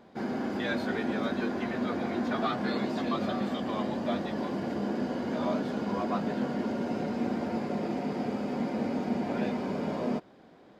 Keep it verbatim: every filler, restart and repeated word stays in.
Sì, adesso vedi il radioaltimetro comincia a battere, noi siamo passati sotto la montagna, però adesso non la batte già più.